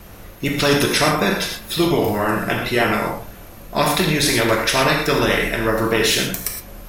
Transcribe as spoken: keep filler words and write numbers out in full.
He played the trumpet, flugelhorn, and piano, often using electronic delay and reverberation.